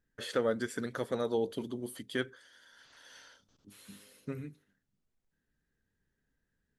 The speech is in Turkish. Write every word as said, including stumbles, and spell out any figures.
İşte bence senin kafana da oturdu bu fikir. Hı hı.